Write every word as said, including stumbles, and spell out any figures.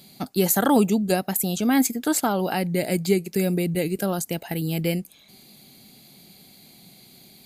ya seru juga pastinya. Cuma N C T tuh selalu ada aja gitu yang beda gitu loh setiap harinya. Dan